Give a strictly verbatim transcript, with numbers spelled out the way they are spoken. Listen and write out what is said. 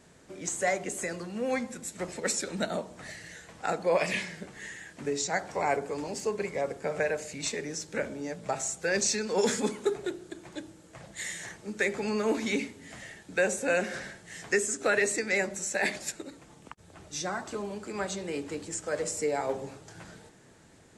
E segue sendo muito desproporcional. Agora, deixar claro que eu não sou brigada com a Vera Fischer, isso pra mim é bastante novo. Não tem como não rir dessa, desse esclarecimento, certo? Já que eu nunca imaginei ter que esclarecer algo